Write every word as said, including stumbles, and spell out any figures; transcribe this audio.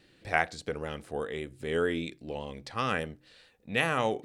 PACT has been around for a very long time. Now,